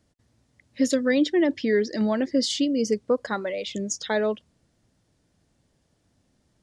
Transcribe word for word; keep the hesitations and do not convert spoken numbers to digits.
His arrangement appears in one of his sheet music book combinations titled